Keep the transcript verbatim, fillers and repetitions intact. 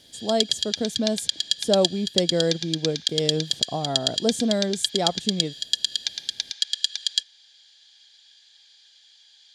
likes for Christmas. So we figured we would give our listeners the opportunity to